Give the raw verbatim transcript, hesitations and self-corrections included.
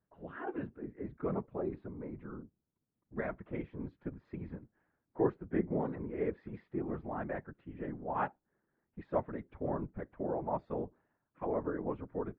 a lot of it is going to play some major ramifications to the season. Of course, the big one in the A F C, Steelers linebacker T J Watt. He suffered a torn pectoral muscle. However, it was reported